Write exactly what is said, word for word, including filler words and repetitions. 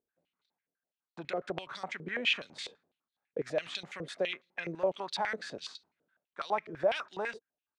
deductible contributions, exemption from state and local taxes. Got like that list